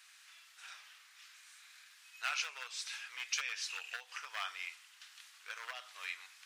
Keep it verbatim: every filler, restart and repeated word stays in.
Nažalost, mi često ophrvani, verovatno i